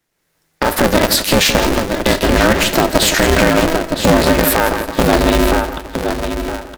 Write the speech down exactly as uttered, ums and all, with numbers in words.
After the execution, it emerged that the stranger was in fact the